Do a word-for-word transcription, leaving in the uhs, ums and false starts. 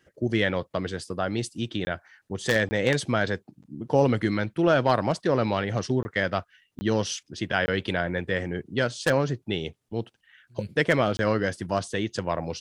kuvien ottamisesta tai mistä ikinä, mutta se, että ne ensimmäiset kolmekymmentä tulee varmasti olemaan ihan surkeata, jos sitä ei ole ikinä ennen tehnyt, ja se on sitten niin, mutta tekemällä se oikeasti vasta se itsevarmuus